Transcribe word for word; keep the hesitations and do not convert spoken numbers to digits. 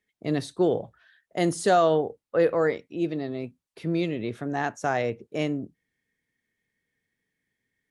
in a school. And so, or even in a community from that side. And